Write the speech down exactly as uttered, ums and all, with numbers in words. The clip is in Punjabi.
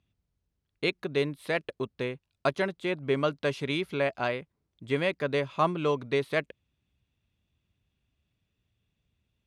ਇਕ ਦਿਨ ਸੈੱਟ ਉਤੇ ਅਚਣਚੇਤ ਬਿਮਲ ਤਸ਼ਰੀਫ ਲੈ ਆਏ, ਜਿਵੇਂ ਕਦੇ ਹਮ ਲੋਗ ਦੇ ਸੈੱਟ.